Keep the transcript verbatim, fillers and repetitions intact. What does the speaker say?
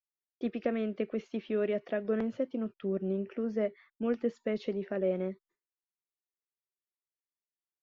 Tipicamente questi fiori attraggono insetti notturni, incluse molte specie di falene.